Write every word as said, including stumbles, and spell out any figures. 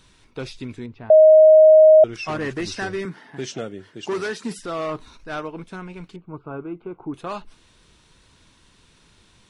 داشتیم تو این چند آره بشنویم بشنویم گذاشت نیست. در واقع میتونم بگم که یک مصاحبه‌ای که کوتاه